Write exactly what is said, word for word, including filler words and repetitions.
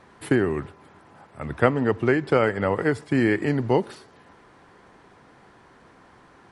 field. And coming up later in our S T A inbox,